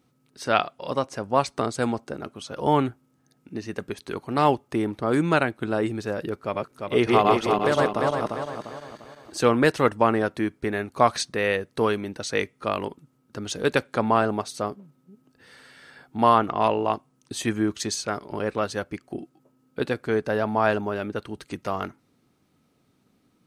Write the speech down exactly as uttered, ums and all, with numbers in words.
sä otat sen vastaan semmoitteena kuin se on, niin siitä pystyy joko nauttimaan, mutta mä ymmärrän kyllä ihmisiä, joka vaikka ei halua pelata. Se on Metroidvania-tyyppinen kaksi D-toimintaseikkailu tämmöisessä ötökkämaailmassa, maan alla, syvyyksissä on erilaisia pikku ötököitä ja maailmoja, mitä tutkitaan.